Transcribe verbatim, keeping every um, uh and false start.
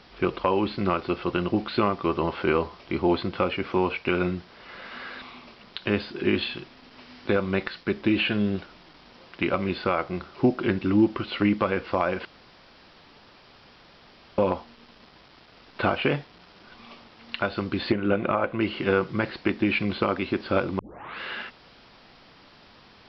für draußen, also für den Rucksack oder für die Hosentasche vorstellen. Es ist der Maxpedition, die Amis sagen Hook and Loop drei bei fünf Tasche. Also ein bisschen langatmig, äh, Maxpedition sage ich jetzt halt mal.